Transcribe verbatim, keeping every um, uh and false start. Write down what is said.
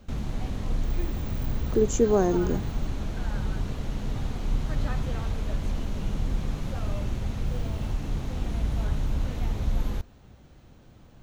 включи ваенга.